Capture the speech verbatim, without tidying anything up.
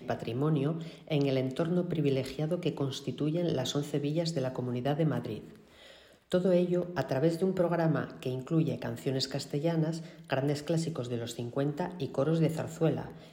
patrimonio en el entorno privilegiado que constituyen las once villas de la Comunidad de Madrid. Todo ello a través de un programa que incluye canciones castellanas, grandes clásicos de los cincuenta y coros de zarzuela,